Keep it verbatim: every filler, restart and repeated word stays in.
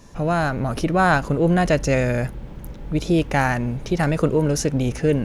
เพราะว่าหมอคิดว่าคุณอุ้มน่าจะเจอวิธีการที่ทำให้คุณอุ้มรู้สึกดีขึ้น